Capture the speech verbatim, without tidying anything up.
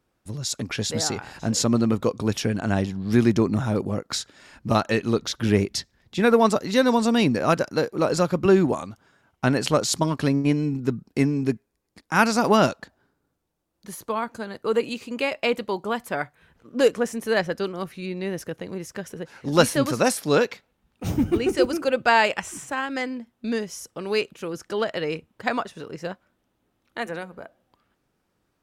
marvellous and Christmassy, are, and some of them have got glitter in, and I really don't know how it works, but it looks great. Do you know the ones? Do you know the ones I mean? I, like, it's like a blue one, and it's like sparkling in the in the. How does that work? The sparkling. Oh, that you can get edible glitter. Look, listen to this. I don't know if you knew this, because I think we discussed this. Listen was, to this. Look. Lisa was going to buy a salmon mousse on Waitrose, glittery. How much was it, Lisa? I don't know, but